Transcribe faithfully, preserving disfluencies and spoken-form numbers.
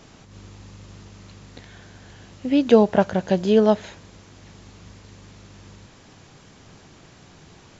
видео про крокодилов